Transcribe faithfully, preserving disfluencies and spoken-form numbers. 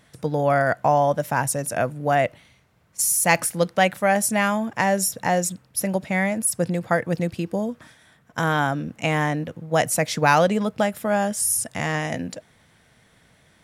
explore all the facets of what sex looked like for us now as as single parents with new part with new people, um, and what sexuality looked like for us, and